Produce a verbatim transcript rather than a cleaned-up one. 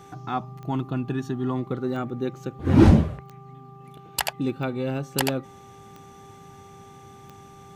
आप कौन कंट्री से बिलोंग करते हैं, यहाँ पे देख सकते हैं लिखा गया है सेलेक्ट